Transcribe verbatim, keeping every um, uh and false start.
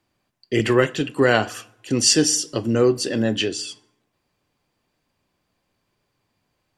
A directed graph consists of nodes and edges.